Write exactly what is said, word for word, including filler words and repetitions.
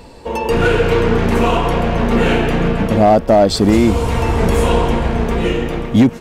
भ्राताश्री युक्त